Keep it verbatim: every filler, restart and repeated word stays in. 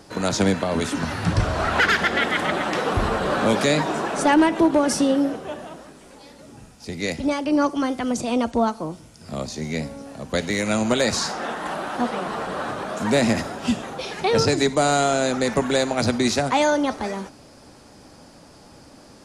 Punasan mo yung pawis mo. Okay? Salamat po, bossing. Sige. Pinayagan nga ako kumanta, masaya na po ako. Oh, sige. O, pwede ka nang umalis. Okay. Hindi. Kasi di ba may problema ka sa bisa? Ayaw niya pala.